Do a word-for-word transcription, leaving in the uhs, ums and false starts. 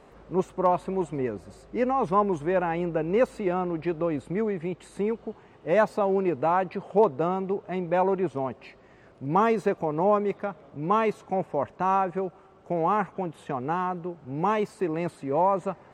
nos próximos meses. E nós vamos ver ainda nesse ano de dois mil e vinte e cinco essa unidade rodando em Belo Horizonte. Mais econômica, mais confortável, com ar-condicionado, mais silenciosa,